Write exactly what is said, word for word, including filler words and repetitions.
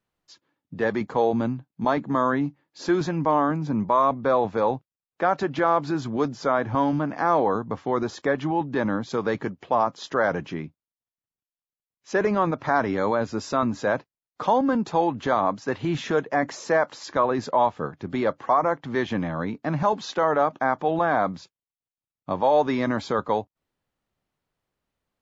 Debbie Coleman, Mike Murray, Susan Barnes, and Bob Belleville got to Jobs's Woodside home an hour before the scheduled dinner so they could plot strategy. Sitting on the patio as the sun set, Coleman told Jobs that he should accept Scully's offer to be a product visionary and help start up Apple Labs. Of all the inner circle,